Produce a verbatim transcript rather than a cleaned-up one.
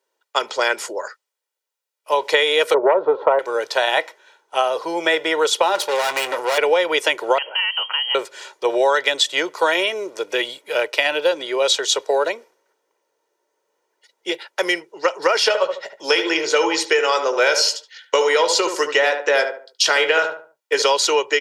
unplanned for. Okay, if it was a cyber attack, uh, who may be responsible? I mean, right away we think Russia of the war against Ukraine, that the uh, Canada and the U S are supporting. Yeah, I mean, R- Russia lately has always been on the list, but we also forget that China is also a big